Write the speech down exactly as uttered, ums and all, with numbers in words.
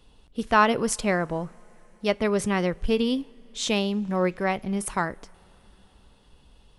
He thought it was terrible, yet there was neither pity, shame, nor regret in his heart.